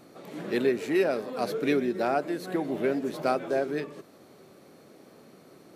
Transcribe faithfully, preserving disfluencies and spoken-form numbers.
eleger as prioridades que o governo do Estado deve